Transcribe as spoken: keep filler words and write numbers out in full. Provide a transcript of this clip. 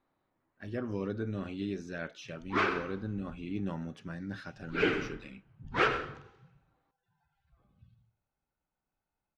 اگر وارد ناحیهی زرد شویم وارد ناحیهی نامطمئن خطرناکی شدهایم.